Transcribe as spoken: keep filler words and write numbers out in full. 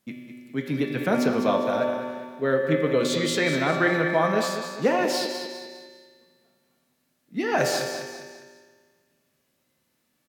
we can get defensive about that, where people go, so you're saying that I'm bringing upon this? Yes. Yes.